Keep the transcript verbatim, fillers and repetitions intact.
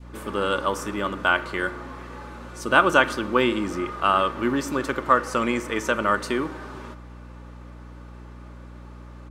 for the L C D on the back here. So that was actually way easy. Uh, we recently took apart Sony's A seven R two.